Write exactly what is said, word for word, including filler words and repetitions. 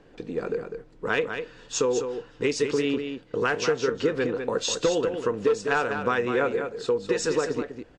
to the other, right? right? So, so basically, electrons are given or stolen from this atom by the other. So this is like the